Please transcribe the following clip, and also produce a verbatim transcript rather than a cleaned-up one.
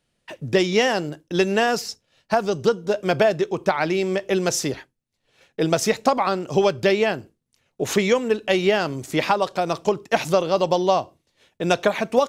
ديان للناس، هذا ضد مبادئ وتعليم المسيح. المسيح طبعا هو الديان، وفي يوم من الأيام في حلقة أنا قلت احذر غضب الله، إنك رح توقع